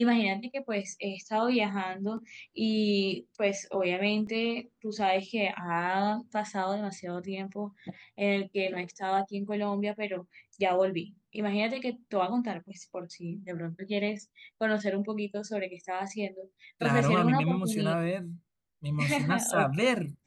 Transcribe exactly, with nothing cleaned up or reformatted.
Imagínate que pues he estado viajando y pues obviamente tú sabes que ha pasado demasiado tiempo en el que no he estado aquí en Colombia, pero ya volví. Imagínate que te voy a contar, pues por si de pronto quieres conocer un poquito sobre qué estaba haciendo. Me Claro, a ofrecieron mí una me emociona oportunidad. ver, me emocona Ok. saber.